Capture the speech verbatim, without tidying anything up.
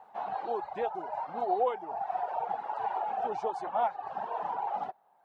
o dedo no olho do Josimar.